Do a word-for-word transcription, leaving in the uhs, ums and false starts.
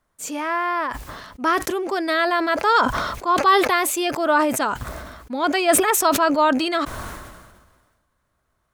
छ्या! बाथरुमको नालामा त कपाल टाँसिएको रहेछ। म त यसलाई सफा गर्दिनँ।